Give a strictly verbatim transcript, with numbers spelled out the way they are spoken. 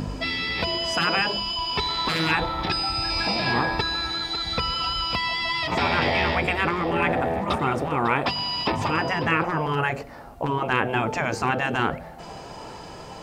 Syarat telat so you know we can hit a harmonic at the fourth note as well, right? So I did that harmonic on that note too. So I did the